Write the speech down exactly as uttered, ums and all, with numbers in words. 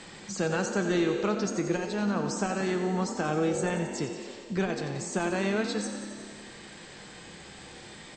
se nastavljaju protesti građana u Sarajevu, Mostaru i Zenici. Građani Sarajeva će